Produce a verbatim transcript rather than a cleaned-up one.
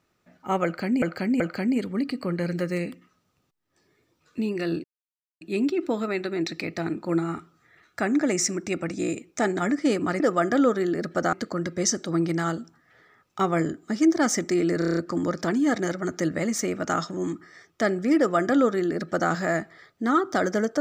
அவள் கண்ணீர் கண்ணீர் கண்ணீர் ஒழுக்கிக் கொண்டிருந்தது. நீங்கள் எங்கே போக வேண்டும் என்று கேட்டான் குணா. கண்களை சிமிட்டியபடியே தன் அழுகையை மறைந்து வண்டலூரில் இருப்பதாக கொண்டு பேச துவங்கினாள். அவள் மஹிந்திரா சிட்டியில் இருக்கும் ஒரு தனியார் நிறுவனத்தில் வேலை செய்வதாகவும் தன் வீடு வண்டலூரில் இருப்பதாக நான் தழுதழுத்த